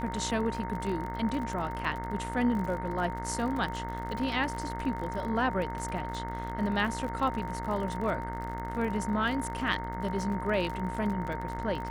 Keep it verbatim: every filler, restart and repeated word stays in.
offered to show what he could do, and did draw a cat, which Frendenberger liked so much that he asked his pupil to elaborate the sketch, and the master copied the scholar's work, for it is Mind's cat that is engraved in Frendenberger's plate.